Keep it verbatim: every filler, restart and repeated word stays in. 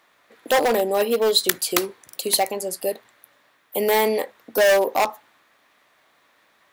don't want to annoy people, just do two. Two seconds is good. And then go up